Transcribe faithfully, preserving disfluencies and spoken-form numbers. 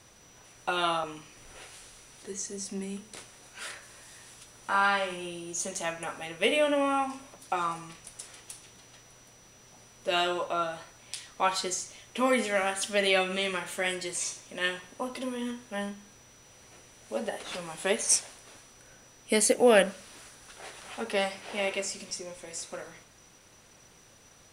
Um, this is me. I, since I have not made a video in a while, um, though, uh, watch this Toys R Us video of me and my friend just, you know, walking around, man. Would that show my face? Yes, it would. Okay, yeah, I guess you can see my face, whatever.